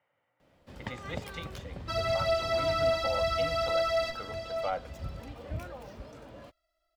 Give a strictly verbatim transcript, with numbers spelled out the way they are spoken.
It is this teaching that man's reason or intellect is corrupted by them.